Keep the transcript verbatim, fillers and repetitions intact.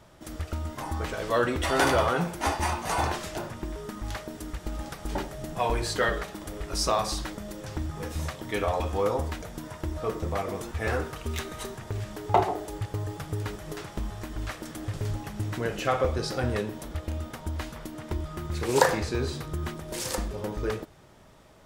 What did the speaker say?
which I've already turned on. Always start a sauce with good olive oil. Coat the bottom of the pan. I'm going to chop up this onion to little pieces, hopefully.